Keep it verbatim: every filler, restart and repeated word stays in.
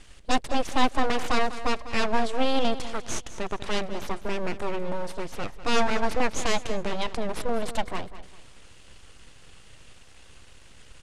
Let me say for myself that I was really touched by the kindness of my mother-in-laws myself, though I was not certain by it in the smallest degree.